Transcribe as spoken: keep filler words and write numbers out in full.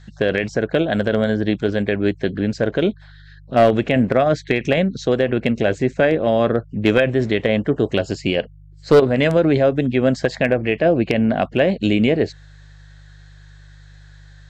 the red circle, another one is represented with the green circle. Uh, we can draw a straight line so that we can classify or divide this data into two classes here. So whenever we have been given such kind of data, we can apply linear estimation.